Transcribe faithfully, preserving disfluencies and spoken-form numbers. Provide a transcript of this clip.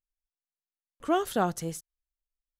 Craft artist.